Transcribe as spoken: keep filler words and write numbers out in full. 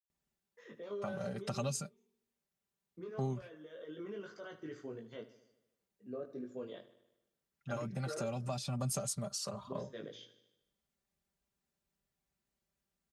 طب هو انت مين خلاص مين هو قول. اللي اللي- مين اللي اخترع التليفون الهاتف، اللي هو التليفون يعني؟ لو اديك اديني اختيارات اختيارات. بقى عشان انا بنسى اسماء الصراحة. بص اه. يا باشا،